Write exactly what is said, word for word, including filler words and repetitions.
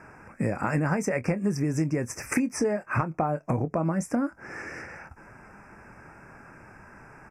Ja, eine heiße Erkenntnis, wir sind jetzt Vize-Handball-Europameister.